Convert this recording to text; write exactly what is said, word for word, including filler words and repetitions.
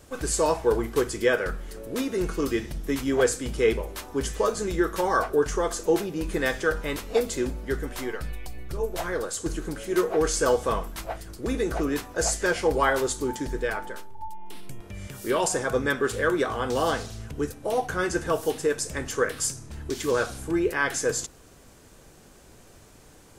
With the software we put together, we've included the U S B cable, which plugs into your car or truck's O B D connector and into your computer. Go wireless with your computer or cell phone. We've included a special wireless Bluetooth adapter. We also have a members area online with all kinds of helpful tips and tricks, which you will have free access to.